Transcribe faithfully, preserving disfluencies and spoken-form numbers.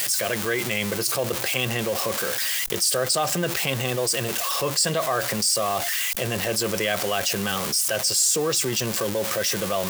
It's got a great name, but it's called the Panhandle Hooker. It starts off in the Panhandles and it hooks into Arkansas and then heads over the Appalachian Mountains. That's a source region for low pressure development.